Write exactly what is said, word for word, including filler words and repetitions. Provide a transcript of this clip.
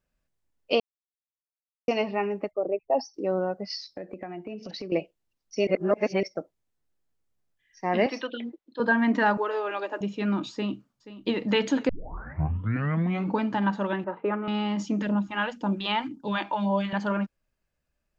eh, realmente correctas, yo creo que es prácticamente imposible. Si no es esto, ¿sabes? Estoy total, totalmente de acuerdo con lo que estás diciendo, sí, sí. Y de hecho es que tener muy en cuenta en las organizaciones internacionales también, o en, o en las organizaciones